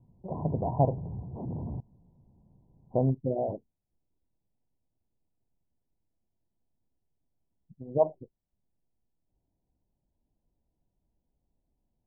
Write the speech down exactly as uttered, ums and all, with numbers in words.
هتبقى حرب. فانت بالظبط.